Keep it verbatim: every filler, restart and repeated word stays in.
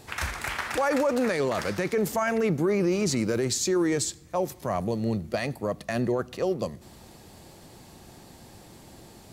Why wouldn't they love it? They can finally breathe easy that a serious health problem won't bankrupt and or kill them.